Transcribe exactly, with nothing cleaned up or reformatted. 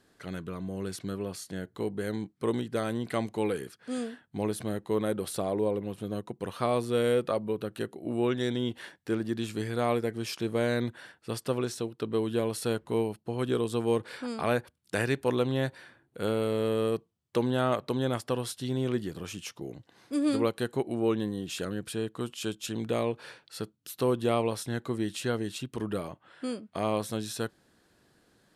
nebyla, mohli jsme vlastně jako během promítání kamkoliv. Hmm. Mohli jsme jako ne do sálu, ale mohli jsme tam jako procházet a bylo tak jako uvolněný. Ty lidi, když vyhráli, tak vyšli ven, zastavili se u tebe, udělal se jako v pohodě rozhovor, hmm. ale tehdy podle mě uh, to, mě to mě na starosti jiný lidi trošičku. Mm-hmm. To bylo jako uvolněnější a mě přijde jako, že čím dál se z toho dělá vlastně jako větší a větší pruda hmm. a snaží se